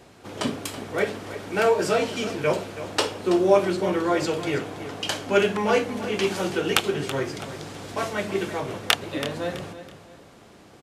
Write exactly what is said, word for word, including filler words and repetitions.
Right? Now, as I heat it up, the water is going to rise up here. But it mightn't be because the liquid is rising. What might be the problem?